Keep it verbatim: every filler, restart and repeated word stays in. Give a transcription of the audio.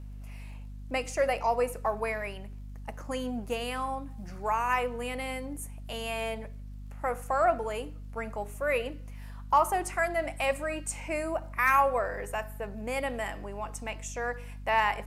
Make sure they always are wearing a clean gown, dry linens, and preferably wrinkle-free. Also turn them every two hours. That's the minimum. We want to make sure that if